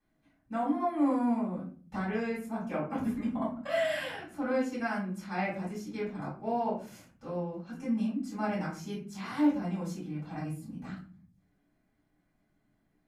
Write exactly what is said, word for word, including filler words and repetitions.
너무너무 다를 수밖에 없거든요. 서로의 시간 잘 가지시길 바라고, 또 학교님 주말에 낚시 잘 다녀오시길 바라겠습니다.